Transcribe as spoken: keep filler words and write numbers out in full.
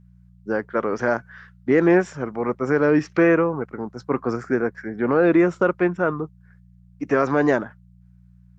Ya, claro, o sea, vienes, alborotas el avispero, me preguntas por cosas que de las que yo no debería estar pensando y te vas mañana.